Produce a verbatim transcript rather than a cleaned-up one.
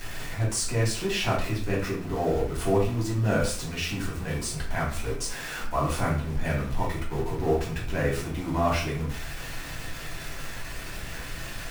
had scarcely shut his bedroom door before he was immersed in a sheaf of notes and pamphlets, while a fountain pen and pocket-book were brought into play for the due marshalling